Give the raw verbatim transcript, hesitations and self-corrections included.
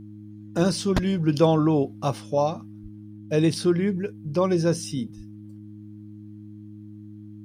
Insoluble dans l'eau à froid, elle est soluble dans les acides.